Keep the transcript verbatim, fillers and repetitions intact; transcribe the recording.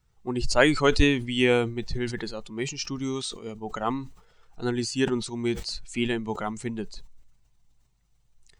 Und ich zeige euch heute, wie ihr mit Hilfe des Automation Studios euer Programm analysiert und somit Fehler im Programm findet.